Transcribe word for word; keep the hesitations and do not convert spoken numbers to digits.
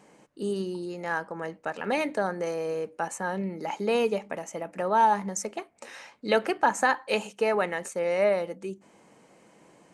y nada, como el parlamento donde pasan las leyes para ser aprobadas, no sé qué. Lo que pasa es que, bueno, al ser